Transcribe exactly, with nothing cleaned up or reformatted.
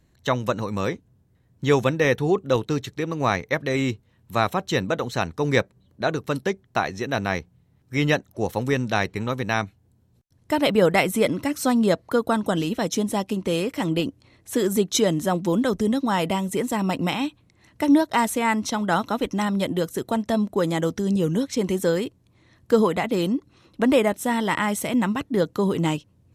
Trong vận hội mới, nhiều vấn đề thu hút đầu tư trực tiếp nước ngoài F D I và phát triển bất động sản công nghiệp đã được phân tích tại diễn đàn này, ghi nhận của phóng viên Đài Tiếng nói Việt Nam. Các đại biểu đại diện các doanh nghiệp, cơ quan quản lý và chuyên gia kinh tế khẳng định sự dịch chuyển dòng vốn đầu tư nước ngoài đang diễn ra mạnh mẽ. Các nước a sê an, trong đó có Việt Nam, nhận được sự quan tâm của nhà đầu tư nhiều nước trên thế giới. Cơ hội đã đến, vấn đề đặt ra là ai sẽ nắm bắt được cơ hội này.